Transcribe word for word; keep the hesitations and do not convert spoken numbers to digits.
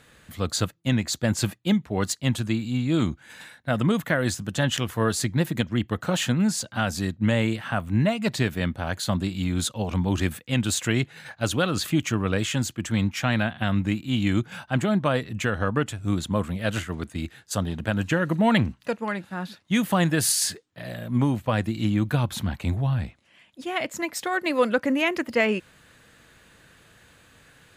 influx of inexpensive imports into the E U. Now, the move carries the potential for significant repercussions, as it may have negative impacts on the E U's automotive industry, as well as future relations between China and the E U. I'm joined by Ger Herbert, who is motoring editor with the Sunday Independent. Ger, good morning. Good morning, Pat. You find this uh, move by the E U gobsmacking. Why? Yeah, it's an extraordinary one. Look, in the end of the day,